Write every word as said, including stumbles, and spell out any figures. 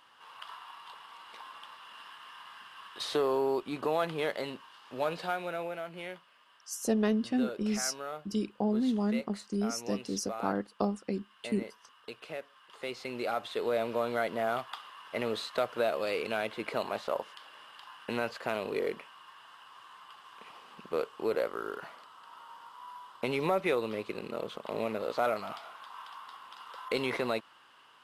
So you go on here, and one time when I went on here, cementum is the only one of these that is a part of a tooth. It, it kept facing the opposite way I'm going right now, and it was stuck that way, and I had to kill myself. And that's kind of weird. But whatever. And you might be able to make it in those, on one of those, I don't know. And you can like